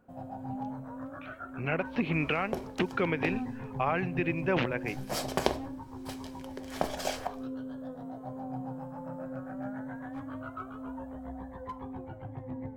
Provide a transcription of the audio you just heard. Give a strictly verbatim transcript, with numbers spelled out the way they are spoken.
நடத்துகின்றான் தூக்கமிதில் ஆழ்ந்திருந்த உலகை.